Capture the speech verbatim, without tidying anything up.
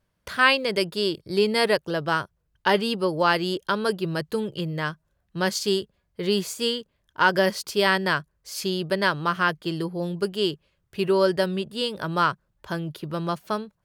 ꯊꯥꯏꯅꯗꯒꯤ ꯂꯤꯅꯔꯛꯂꯕ ꯑꯔꯤꯕ ꯋꯥꯔꯤ ꯑꯃꯒꯤ ꯃꯇꯨꯡ ꯏꯟꯅ ꯃꯁꯤ ꯔꯤꯁꯤ ꯑꯒꯁꯊ꯭ꯌꯅ ꯁꯤꯕꯅ ꯃꯍꯥꯛꯀꯤ ꯂꯨꯍꯣꯡꯕꯒꯤ ꯐꯤꯔꯣꯜꯗ ꯃꯤꯠꯌꯦꯡ ꯑꯃ ꯐꯪꯈꯤꯕ ꯃꯐꯝ